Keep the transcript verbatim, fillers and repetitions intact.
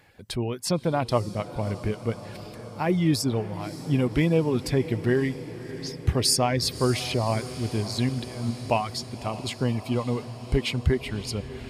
tool. It's something I talk about quite a bit, but I use it a lot. You know, being able to take a very precise first shot with a zoomed in box at the top of the screen. If you don't know what picture-in-picture is, a